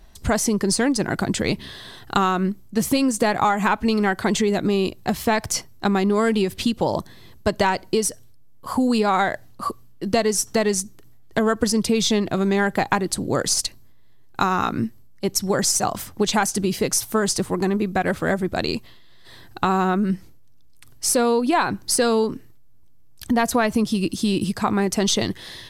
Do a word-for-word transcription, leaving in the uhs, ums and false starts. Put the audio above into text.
pressing concerns in our country. Um, the things that are happening in our country that may affect a minority of people, but that is who we are, that is that is a representation of America at its worst, um, its worst self, which has to be fixed first if we're going to be better for everybody. Um, so yeah, so that's why I think he he he caught my attention.